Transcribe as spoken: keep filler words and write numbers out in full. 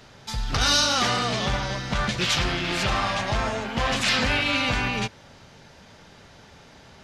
Oh, the trees are almost green.